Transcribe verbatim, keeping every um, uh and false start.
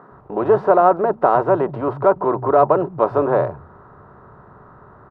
مجھے سلاد میں تازہ لیٹیوس کا کرکراپن پسند ہے۔